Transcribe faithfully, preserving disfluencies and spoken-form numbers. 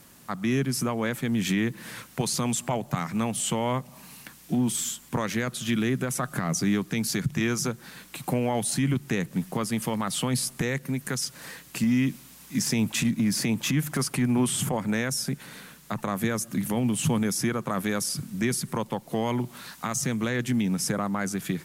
saberes da U F M G, possamos pautar não só os projetos de lei dessa casa, e eu tenho certeza que com o auxílio técnico, com as informações técnicas que, e, cienti, e científicas que nos fornece, através, e vão nos fornecer através desse protocolo, a Assembleia de Minas será mais efe,